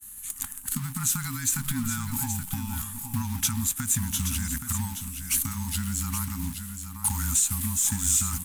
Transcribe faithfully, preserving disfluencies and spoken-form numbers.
Htio bih pre svega da istaknem da je ovo mnogo čemu specifičan žiri. Prvo, što je ovo žiri za nagradu koja se odnosi za